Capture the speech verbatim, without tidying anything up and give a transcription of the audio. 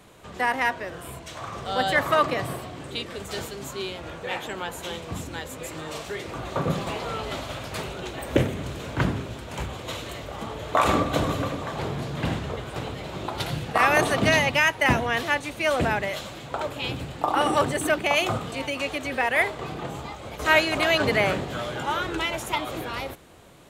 that happens? Uh, What's your focus? Keep consistency and make sure my swing is nice and smooth. That was a good, I got that one. How'd you feel about it? Okay. Oh, oh, just okay? Do you think you could do better? How are you doing today? Um, minus ten for five.